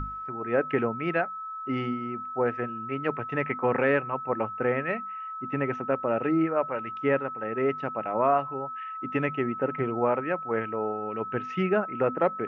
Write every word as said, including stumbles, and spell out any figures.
seguridad que lo mira y pues el niño pues tiene que correr, ¿no? Por los trenes y tiene que saltar para arriba, para la izquierda, para la derecha, para abajo y tiene que evitar que el guardia pues lo, lo persiga y lo atrape.